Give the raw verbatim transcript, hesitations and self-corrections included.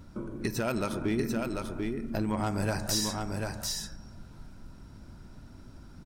يتعلق يتعلق بالمعاملات المعاملات